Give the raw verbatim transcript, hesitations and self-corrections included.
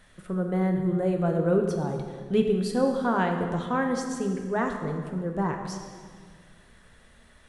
from a man who lay by the roadside, leaping so high that the harness seemed rattling from their backs.